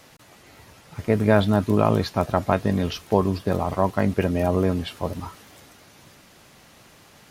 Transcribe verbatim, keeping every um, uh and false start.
Aquest gas natural està atrapat en els porus de la roca impermeable on es forma.